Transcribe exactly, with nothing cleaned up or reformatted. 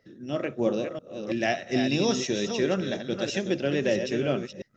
no recuerdo, la, el negocio de Chevron, la explotación petrolera de Chevron